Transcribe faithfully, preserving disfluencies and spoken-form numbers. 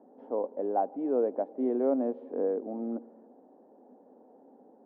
El latido de Castilla y León es eh, un